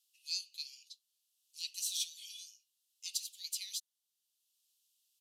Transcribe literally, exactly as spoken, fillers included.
welcomed like this is your home. It just brings tears.